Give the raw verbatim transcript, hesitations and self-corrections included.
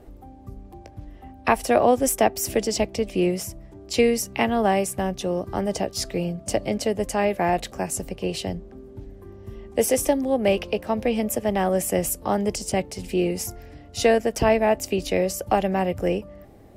After all the steps for detected views, choose Analyze Nodule on the touchscreen to enter the TIRAD classification. The system will make a comprehensive analysis on the detected views, show the TIRAD's features automatically,